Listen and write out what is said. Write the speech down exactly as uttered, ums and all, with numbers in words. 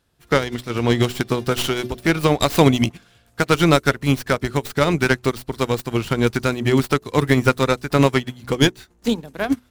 I myślę, że moi goście to też potwierdzą, a są nimi Katarzyna Karpińska-Piechowska, dyrektor sportowa Stowarzyszenia Tytan i Białystok, organizatora Tytanowej Ligi Kobiet. Dzień dobry.